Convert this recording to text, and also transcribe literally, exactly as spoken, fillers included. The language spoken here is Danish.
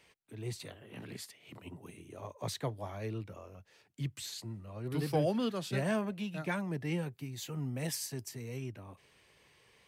læste jeg, jeg læste Hemingway og Oscar Wilde og Ibsen. Og du formede dig selv? Ja, jeg gik ja. i gang med det og gik sådan en masse teater.